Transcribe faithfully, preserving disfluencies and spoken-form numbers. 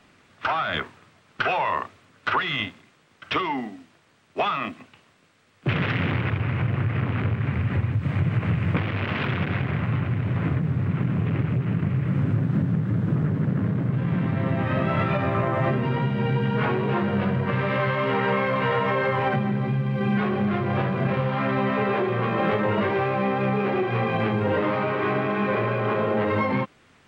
Five, four, three, two, one.